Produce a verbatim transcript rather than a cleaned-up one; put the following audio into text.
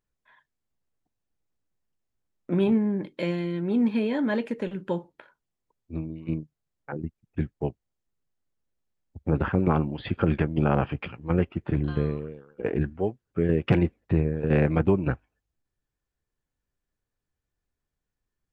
مين آه مين هي ملكة البوب؟ مم، ملكة البوب. احنا دخلنا على الموسيقى الجميلة على فكرة. ملكة ال- اه البوب كانت آه، مادونا.